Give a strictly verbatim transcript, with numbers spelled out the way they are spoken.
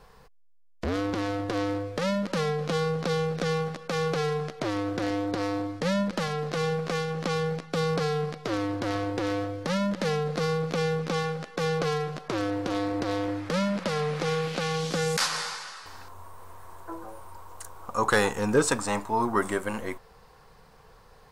Okay, in this example, we're given a